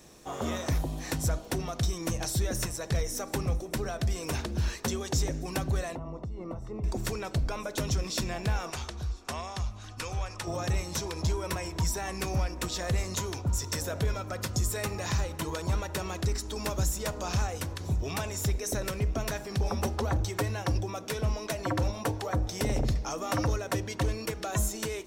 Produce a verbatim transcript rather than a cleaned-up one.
Sakuma kingi asuya sizaka isapu no kupura binga jiwe che unakwela na mutima sindi kufuna kugamba choncho nishina nama uh, no one to arrange you ndiwe my design no one to challenge you sitiza pema but design the high do wanyama tama text tumwa basi hapa high umani sekesa no nipanga vimbombo crack vena nguma kelo monga ni bombo crack yeah abambola baby twende basi yeah